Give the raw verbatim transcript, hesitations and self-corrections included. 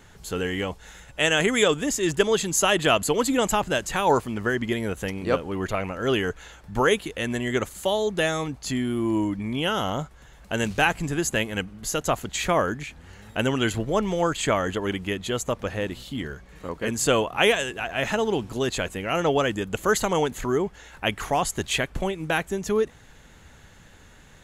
So there you go. And uh, here we go. This is demolition side job. So once you get on top of that tower from the very beginning of the thing yep. that we were talking about earlier, break, and then you're going to fall down to Nya, and then back into this thing, and it sets off a charge. And then when there's one more charge that we're going to get just up ahead here. Okay. And so I I had a little glitch, I think. I don't know what I did. The first time I went through, I crossed the checkpoint and backed into it.